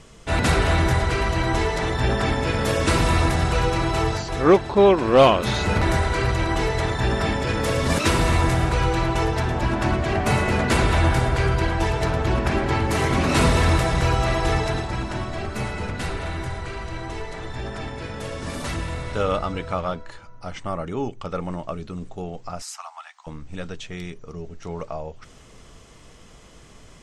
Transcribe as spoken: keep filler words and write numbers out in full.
رک و راست. د امریکا غږ آشنا رادیو قدرمنو اوریدونکو السلام علیکم. هیله ده چې روغ جوړ او